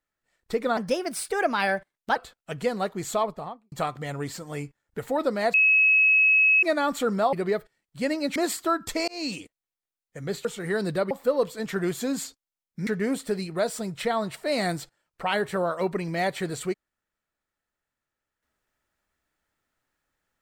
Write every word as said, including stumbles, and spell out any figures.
taking on David Stoudemire. But, again, like we saw with the Honky Tonk Man recently, before the match, announcer Mel W W F getting into Mister T. And Mister here in the W. Phillips introduces, introduced to the Wrestling Challenge fans prior to our opening match here this week.